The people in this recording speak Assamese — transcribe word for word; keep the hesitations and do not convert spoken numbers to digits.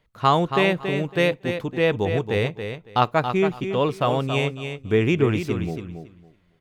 খাওঁতে শুওঁতে উঠোঁতে বহোঁতে আকাশীৰ শীতল চাৱনিয়ে বেঢ়ি ধৰিছিল মোক